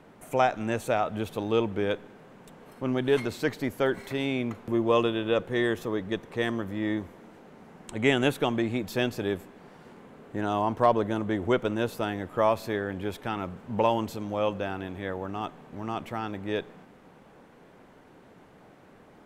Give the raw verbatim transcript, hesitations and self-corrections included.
flatten this out just a little bit. When we did the sixty thirteen, we welded it up here so we could get the camera view. Again, this is going to be heat sensitive. You know, I'm probably going to be whipping this thing across here and just kind of blowing some weld down in here. We're not, we're not trying to get